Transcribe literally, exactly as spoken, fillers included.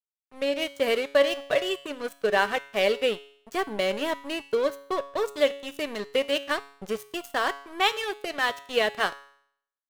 मेरे चेहरे पर एक बड़ी सी मुस्कुराहट फैल गई जब मैंने अपने दोस्त को उस लड़की से मिलते देखा जिसके साथ मैंने उससे मैच किया था।